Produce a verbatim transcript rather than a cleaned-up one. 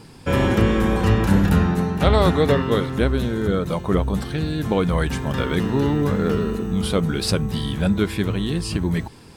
Alors, Godolgos, bienvenue dans Couleur Country, Bruno Richmond avec vous. Euh, nous sommes le samedi vingt-deux février, si vous m'écoutez